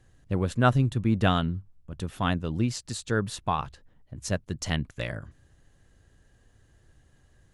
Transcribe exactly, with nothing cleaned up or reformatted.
There was nothing to be done but to find the least disturbed spot and set the tent there.